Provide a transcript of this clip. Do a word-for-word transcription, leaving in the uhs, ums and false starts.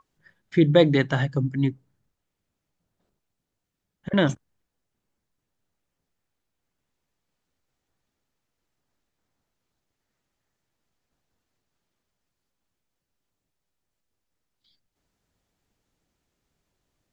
Feedback देता है company को, है ना।